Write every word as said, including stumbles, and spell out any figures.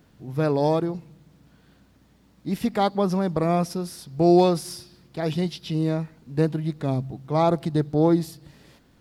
o velório e ficar com as lembranças boas que a gente tinha dentro de campo. Claro que depois